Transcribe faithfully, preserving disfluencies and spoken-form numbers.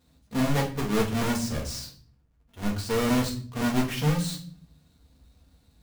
in what the word man says, to exercise convictions,